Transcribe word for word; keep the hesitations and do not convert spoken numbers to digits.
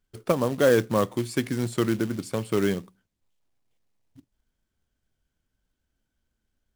Tamam, gayet makul. Sekizinci soruyu da bilirsem sorun yok.